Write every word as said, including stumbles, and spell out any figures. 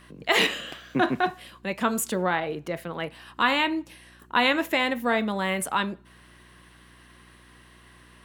When it comes to Ray, definitely. I am I am a fan of Ray Milland's. I'm